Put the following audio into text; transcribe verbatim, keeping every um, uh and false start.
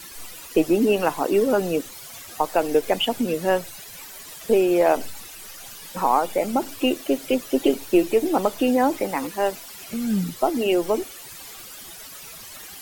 thì dĩ nhiên là họ yếu hơn nhiều, họ cần được chăm sóc nhiều hơn. Thì uh, họ sẽ mất cái cái cái cái, cái triệu chứng mà mất trí nhớ sẽ nặng hơn. Ừ. Có nhiều vấn